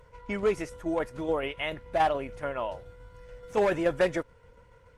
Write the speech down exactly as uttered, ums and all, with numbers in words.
he races towards glory and battle eternal. Thor the Avenger